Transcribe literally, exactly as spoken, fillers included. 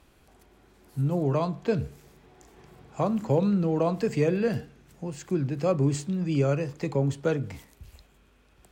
Nordante. Han kom nordant til fjellet og skulle ta bussen videre til Kongsberg.